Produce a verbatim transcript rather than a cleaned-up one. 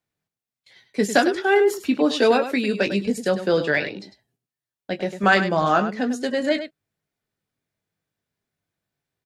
Because sometimes people show up for you, but you can still feel drained. Like if my mom comes to visit,